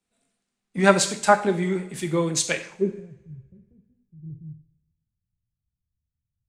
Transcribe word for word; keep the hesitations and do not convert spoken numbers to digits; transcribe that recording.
You have a spectacular view if you go in Spain.